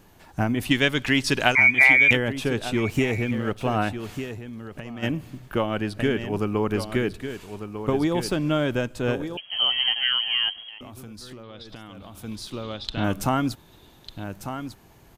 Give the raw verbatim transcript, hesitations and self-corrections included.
Um, if you've ever greeted Alan um, if you've ever here at church, Alan, you'll hear him reply, Amen, God is good, Amen. or the Lord is good. good or the Lord but is we good. also know that uh, we often slow us down. Often slow us down. Uh, times, uh, times.